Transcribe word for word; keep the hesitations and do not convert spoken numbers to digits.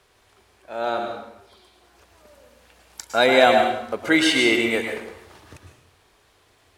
Um, I am appreciating it